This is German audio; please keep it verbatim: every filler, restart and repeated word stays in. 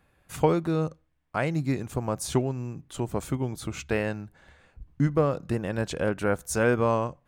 Folge einige Informationen zur Verfügung zu stellen über den N H L-Draft selber